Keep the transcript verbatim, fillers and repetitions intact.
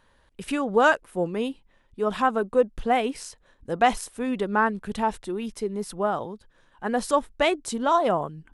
If you'll work for me, you'll have a good place, the best food a man could have to eat in this world, and a soft bed to lie on."